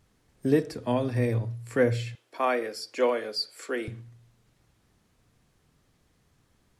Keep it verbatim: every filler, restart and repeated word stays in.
Lit all hail, fresh, pious, joyous, free.